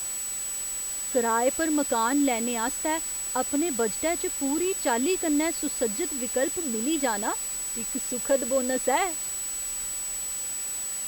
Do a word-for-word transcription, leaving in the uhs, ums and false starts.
कराए पर मकान लैने आस्तै अपने बजटै च पूरी चाल्ली कन्नै सुसज्जत विकल्प मिली जाना इक सुखद बोनस ऐ।